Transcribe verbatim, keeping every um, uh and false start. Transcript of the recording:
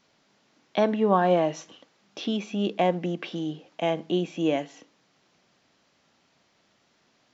M U I S, T C M B P and A C S